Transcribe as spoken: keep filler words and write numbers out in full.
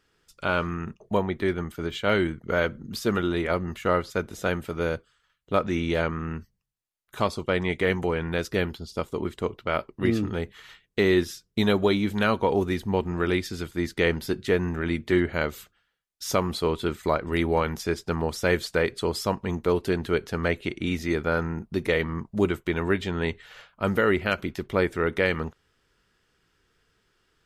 um, when we do them for the show. Uh, similarly, I'm sure I've said the same for the like the um, Castlevania Game Boy and N E S games and stuff that we've talked about recently. Mm. Is, you know, where you've now got all these modern releases of these games that generally do have some sort of like rewind system or save states or something built into it to make it easier than the game would have been originally. I'm very happy to play through a game and